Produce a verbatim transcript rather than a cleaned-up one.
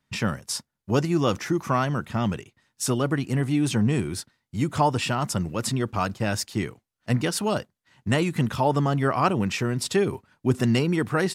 Insurance. Whether you love true crime or comedy, celebrity interviews or news, you call the shots on what's in your podcast queue. And guess what? Now you can call them on your auto insurance too with the Name Your Price